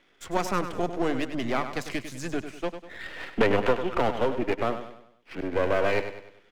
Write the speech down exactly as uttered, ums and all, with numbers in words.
soixante-trois virgule huit milliards. Qu'est-ce que tu dis de tout ça? Bien, ils ont perdu le contrôle des dépenses. La, la, la,